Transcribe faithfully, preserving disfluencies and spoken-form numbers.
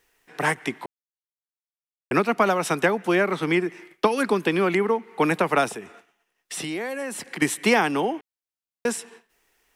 práctico. En otras palabras, Santiago podía resumir todo el contenido del libro con esta frase: si eres cristiano, eres